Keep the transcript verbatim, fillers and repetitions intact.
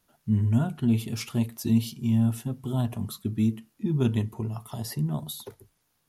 Nördlich erstreckt sich ihr Verbreitungsgebiet über den Polarkreis hinaus.